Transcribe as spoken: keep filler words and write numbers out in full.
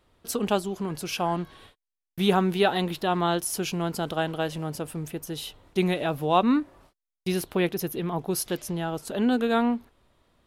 zu untersuchen und zu schauen, wie haben wir eigentlich damals zwischen neunzehnhundertdreiunddreißig und neunzehnhundertfünfundvierzig Dinge erworben. Dieses Projekt ist jetzt im August letzten Jahres zu Ende gegangen.